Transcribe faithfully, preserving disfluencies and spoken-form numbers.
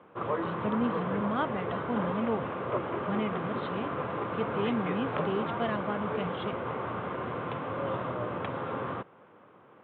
એમની સામેમાં બેઠકો ન લો. મને ડર છે કે તે મને સ્ટેજ પર આવવાનું કહેશે.